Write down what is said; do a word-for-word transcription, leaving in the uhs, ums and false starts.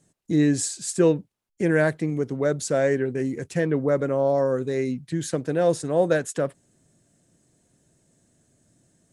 is still interacting with the website, or they attend a webinar, or they do something else, and all that stuff